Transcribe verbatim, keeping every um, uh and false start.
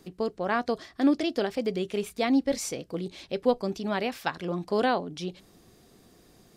Il porporato ha nutrito la fede dei cristiani per secoli e può continuare a farlo ancora oggi.